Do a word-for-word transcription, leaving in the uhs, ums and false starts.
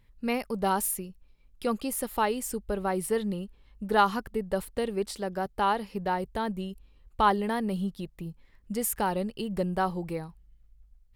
ਮੈਂ ਉਦਾਸ ਸੀ ਕਿਉਂਕਿ ਸਫ਼ਾਈ ਸੁਪਰਵਾਈਜ਼ਰ ਨੇ ਗ੍ਰਾਹਕ ਦੇ ਦਫ਼ਤਰ ਵਿੱਚ ਲਗਾਤਾਰ ਹਦਾਇਤਾਂ ਦੀ ਪਾਲਣਾ ਨਹੀਂ ਕੀਤੀ ਜਿਸ ਕਾਰਨ ਇਹ ਗੰਦਾ ਹੋ ਗਿਆ।